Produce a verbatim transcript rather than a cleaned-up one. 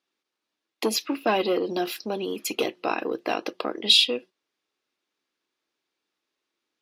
This provided enough money to get by without the partnership.